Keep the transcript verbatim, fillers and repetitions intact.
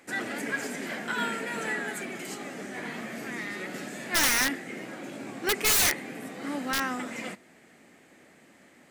Look at, oh wow.